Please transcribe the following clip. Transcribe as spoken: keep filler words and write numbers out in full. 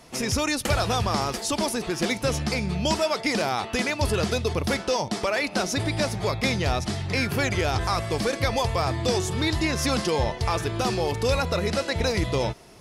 Accesorios para damas. Somos especialistas en moda vaquera. Tenemos el atuendo perfecto para estas épicas huaqueñas. En Feria Atoferca Moapa dos mil dieciocho. Aceptamos todas las tarjetas de crédito.